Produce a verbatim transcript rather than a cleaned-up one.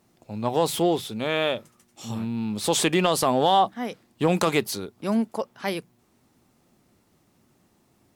長そうですね、はい、うんそしてりなさんはよんかげつ、はい、よんこはい